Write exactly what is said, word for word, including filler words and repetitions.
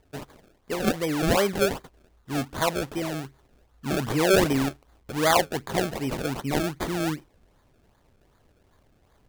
It was the largest Republican majority throughout the country since nineteen